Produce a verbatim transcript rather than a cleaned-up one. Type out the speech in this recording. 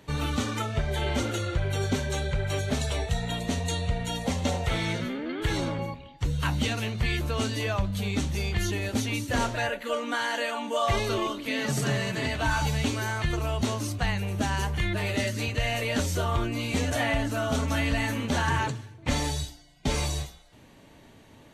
Abbia riempito gli occhi di cecità per colmare un vuoto che se ne va di prima troppo spenta, dai desideri e sogni resa ormai lenta.